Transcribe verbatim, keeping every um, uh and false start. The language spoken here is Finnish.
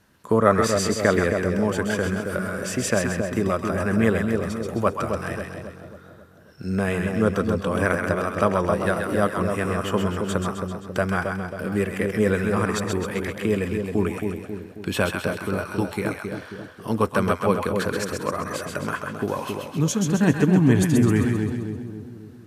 Koranissa sikäli, että Mooseksen sisäinen tila tai hänen mielentilansa kuvataan näin, näin myötätuntoa herättävällä tavalla, ja Jaakon hienona somennuksena tämä virke mieleni ahdistuu eikä kieleni kulje pysäyttää kyllä lukija. Onko tämä poikkeuksellista Koranissa tämä kuvaus? No se on näin, että mun mielestä juuri